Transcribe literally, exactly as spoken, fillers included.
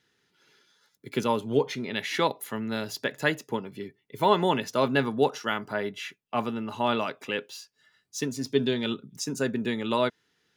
because I was watching it in a shop from the spectator point of view. If I'm honest, I've never watched Rampage other than the highlight clips since it's been doing a since they've been doing a live